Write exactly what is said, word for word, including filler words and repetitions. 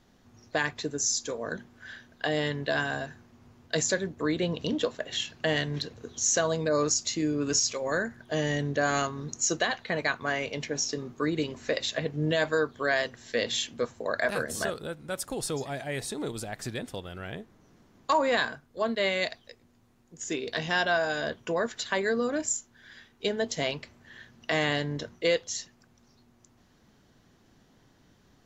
back to the store, and uh, I started breeding angelfish and selling those to the store. And um, so that kind of got my interest in breeding fish. I had never bred fish before, ever that's in my so, that, That's cool. So I, I assume it was accidental then, right? Oh, yeah. One day, let's see, I had a dwarf tiger lotus in the tank, and it...